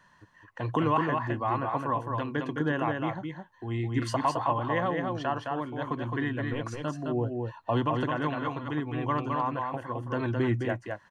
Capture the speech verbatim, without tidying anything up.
كان كل واحد بيبقى عامل حفرة قدام بيته كده يلعب بيها، ويجيب صحابه حواليها، ومش عارف هو اللي ياخد البلي لما يكسب، و... أو يبلطج عليهم وياخد بلي بمجرد إنه عامل حفرة قدام البيت يعني.